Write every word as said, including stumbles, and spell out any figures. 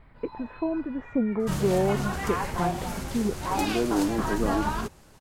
It was formed of a single broad and thick plank.